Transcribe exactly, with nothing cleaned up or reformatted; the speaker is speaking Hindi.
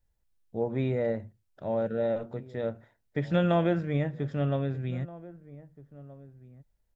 वो भी है। और अ, कुछ फिक्शनल नॉवेल्स भी हैं, फिक्शनल नॉवेल्स भी हैं।